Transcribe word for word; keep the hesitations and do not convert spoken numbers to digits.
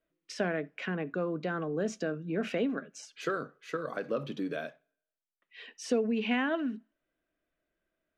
sort of kind of go down a list of your favorites. Sure, sure. I'd love to do that. So we have